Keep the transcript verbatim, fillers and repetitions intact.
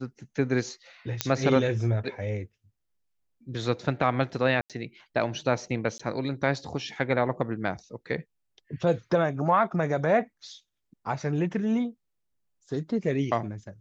ت- تدرس ملهاش اي مثلا. لازمه في حياتي. بالظبط، فانت عمال تضيع سنين. لا، ومش تضيع سنين بس، هنقول انت عايز تخش حاجه لها علاقه بالماث، اوكي. فانت مجموعك ما جابكش عشان ليترلي سقطت تاريخ اه مثلا.